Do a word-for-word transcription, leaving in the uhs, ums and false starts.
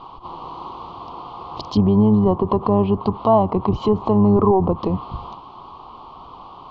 тебе нельзя ты такая же тупая как и все остальные роботы